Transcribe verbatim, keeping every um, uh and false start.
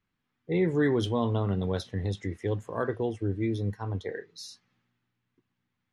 Avery was well known in the Western history field for articles, reviews and commentaries.